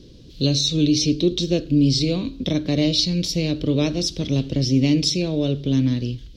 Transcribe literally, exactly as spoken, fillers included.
Les sol·licituds d'admissió requereixen ser aprovades per la Presidència o el Plenari.